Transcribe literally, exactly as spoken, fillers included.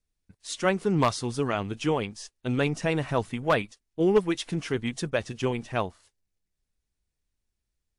strengthen muscles around the joints, and maintain a healthy weight, all of which contribute to better joint health.